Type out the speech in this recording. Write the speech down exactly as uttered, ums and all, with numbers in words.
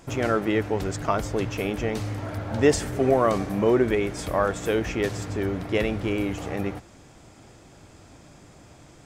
On our vehicles is constantly changing. This forum motivates our associates to get engaged and to